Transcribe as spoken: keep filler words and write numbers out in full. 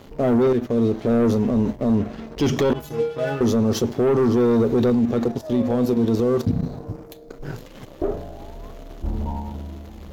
I'm really proud of the players and, and, and just good for the players and our supporters really that we didn't pick up the three points that we deserved.